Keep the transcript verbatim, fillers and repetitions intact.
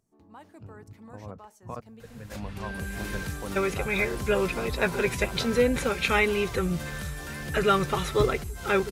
I always get my hair blow dried. I've got extensions in, so I try and leave them as long as possible. Like I